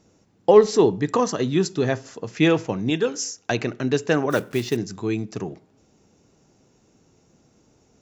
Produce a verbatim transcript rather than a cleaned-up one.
Also, because I used to have a fear for needles, I can understand what a patient is going through.